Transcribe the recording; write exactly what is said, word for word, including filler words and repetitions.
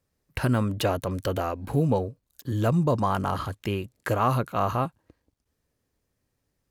उत्थनं जातं तदा भूमौ लम्बमानाः ते ग्राहकाः